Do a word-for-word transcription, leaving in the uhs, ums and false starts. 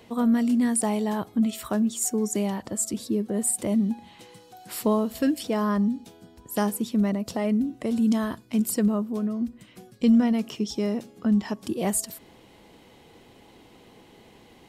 Laura Marlina Seiler und ich freue mich so sehr, dass du hier bist, denn vor fünf Jahren saß ich in meiner kleinen Berliner Einzimmerwohnung in meiner Küche und habe die erste